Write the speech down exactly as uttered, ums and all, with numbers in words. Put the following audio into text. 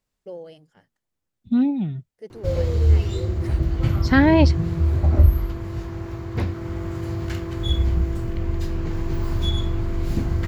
โลเองค่ะอืมคือถูกกว่าที่ไทยเยอะใช่